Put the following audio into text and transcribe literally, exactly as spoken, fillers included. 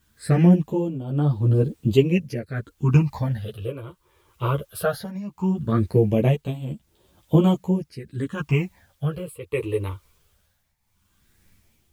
ᱥᱟᱢᱟᱱ ᱠᱚ ᱱᱟᱱᱟ ᱦᱩᱱᱟᱹᱨ ᱡᱮᱜᱮᱫ ᱡᱟᱠᱟᱛ ᱩᱰᱟᱹᱱ ᱠᱷᱚᱱ ᱦᱮᱡ ᱞᱮᱱᱟ ᱟᱨ ᱥᱟᱥᱚᱱᱤᱭᱟᱹ ᱠᱚ ᱵᱟᱝᱠᱚ ᱵᱟᱰᱟᱭ ᱛᱟᱦᱮᱸ ᱚᱱᱟ ᱠᱚ ᱪᱮᱫ ᱞᱮᱠᱟᱛᱮ ᱚᱸᱰᱮ ᱥᱮᱴᱮᱨ ᱞᱮᱱᱟ ᱾